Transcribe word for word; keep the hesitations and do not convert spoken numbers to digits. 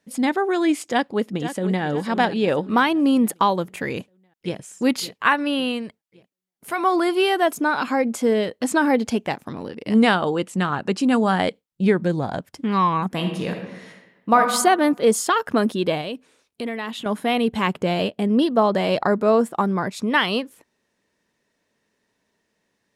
It's never really stuck with me, stuck so with no. Me. How about you? Mine means olive tree. Yes. Which, I mean, from Olivia, that's not hard to, it's not hard to take that from Olivia. No, it's not. But you know what? You're beloved. Aw, thank you. March seventh is Sock Monkey Day. International Fanny Pack Day and Meatball Day are both on March ninth.